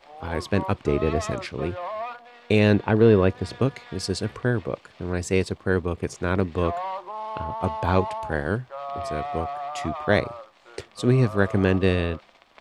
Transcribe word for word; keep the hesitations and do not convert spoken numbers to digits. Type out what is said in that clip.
Uh, it's been updated, essentially. And I really like this book. This is a prayer book. And when I say it's a prayer book, it's not a book uh, about prayer. It's a book to pray. So we have recommended